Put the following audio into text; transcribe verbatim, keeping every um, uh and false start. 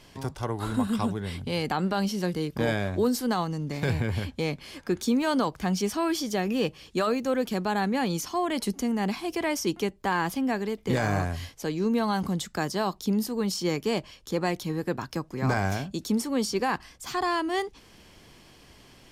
터 타러 거기 막 가고 이랬는데. 예, 난방 시설 돼 있고 네. 온수 나오는데. 예, 그 김현옥 당시 서울시장이 여의도를 개발하면 이 서울의 주택난을 해결할 수 있겠다 생각을 했대요. 예. 그래서 유명한 건축가죠. 김수근 씨에게 개발 계획을 맡겼고요. 네. 이 김수근 씨가 사람은